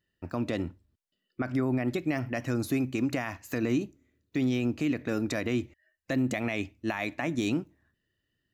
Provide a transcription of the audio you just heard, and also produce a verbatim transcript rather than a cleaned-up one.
công trình. Mặc dù ngành chức năng đã thường xuyên kiểm tra, xử lý, tuy nhiên khi lực lượng rời đi, tình trạng này lại tái diễn.